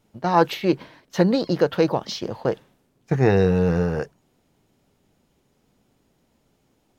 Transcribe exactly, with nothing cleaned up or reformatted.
都要去成立一个推广协会？这个